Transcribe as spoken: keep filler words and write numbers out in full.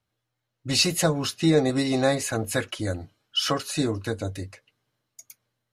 Bizitza guztian ibili naiz antzerkian, zortzi urtetatik.